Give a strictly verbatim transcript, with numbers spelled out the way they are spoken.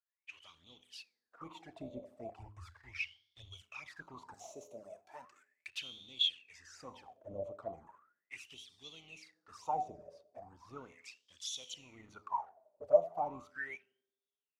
without notice. Quick strategic thinking is crucial, and with obstacles consistently appended, determination is essential in overcoming them. It's this willingness, decisiveness, and resilience that sets Marines apart. With our fighting spirit,